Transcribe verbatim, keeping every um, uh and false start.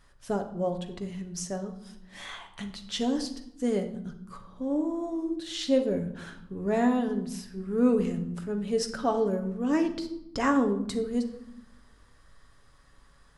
thought Walter to himself, and just then a cold shiver ran through him from his collar right down to his